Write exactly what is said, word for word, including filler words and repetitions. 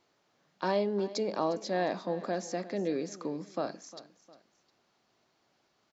I Am meeting Alta At Hong Kah Secondary School First